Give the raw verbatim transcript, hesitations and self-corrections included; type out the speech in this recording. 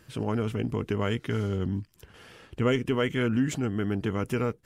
som Rønne også var inde på. Det var ikke, øh, det var ikke, det var ikke lysende, men, men det var det, der